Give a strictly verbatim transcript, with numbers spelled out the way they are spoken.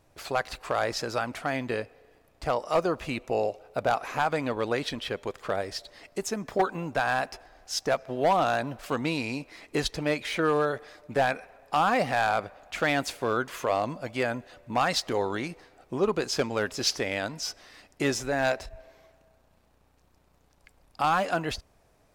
reflect Christ, as I'm trying to tell other people about having a relationship with Christ, it's important that step one for me is to make sure that I have transferred from, again, my story, a little bit similar to Stan's, is that I understand